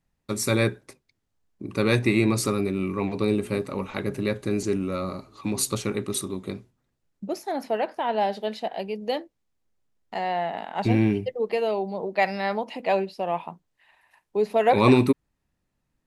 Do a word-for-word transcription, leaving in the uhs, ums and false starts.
مسلسلات، تابعتي ايه مثلا الرمضان اللي فات او الحاجات اللي هي بتنزل آه، خمستاشر ابيسود وكده؟ بص انا اتفرجت على اشغال شقة جدا. آه عشان كان امم حلو كده وم- وكان مضحك قوي بصراحة. واتفرجت وانا وتو